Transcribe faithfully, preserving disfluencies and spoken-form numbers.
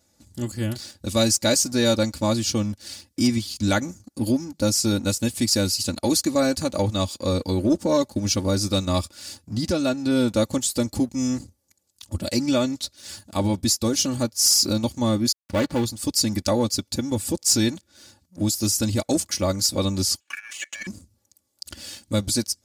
Okay. Weil es geisterte ja dann quasi schon ewig lang rum, dass, dass Netflix ja sich dann ausgeweitet hat, auch nach äh, Europa, komischerweise dann nach Niederlande, da konntest du dann gucken, oder England, aber bis Deutschland hat es äh, nochmal bis zwanzig vierzehn gedauert, September vierzehn, wo es das dann hier aufgeschlagen ist, war dann das, weil bis jetzt